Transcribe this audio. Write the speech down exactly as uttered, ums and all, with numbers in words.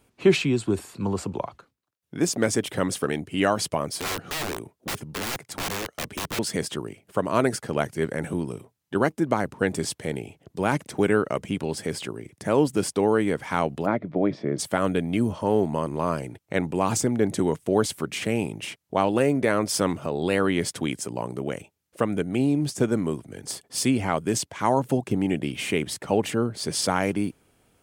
Here she is with Melissa Block. This message comes from N P R sponsor Hulu with Black Twitter, A People's History from Onyx Collective and Hulu. Directed by Prentice Penny, Black Twitter, A People's History tells the story of how Black voices found a new home online and blossomed into a force for change while laying down some hilarious tweets along the way. From the memes to the movements, see how this powerful community shapes culture, society,